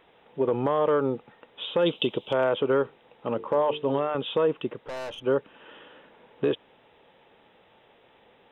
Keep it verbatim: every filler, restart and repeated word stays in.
with a modern safety capacitor, an across-the-line safety capacitor. This